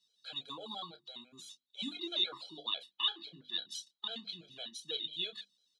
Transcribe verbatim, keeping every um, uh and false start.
gonna go along with things. You can do that your whole life. I'm convinced. I'm convinced that you